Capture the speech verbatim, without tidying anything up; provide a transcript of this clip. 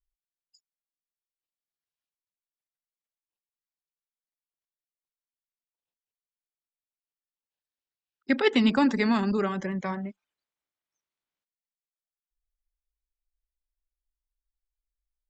Che poi tieni conto che mo non durano trenta anni.